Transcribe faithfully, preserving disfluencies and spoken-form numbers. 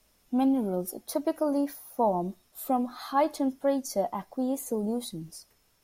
Minerals typically form from high-temperature aqueous solutions.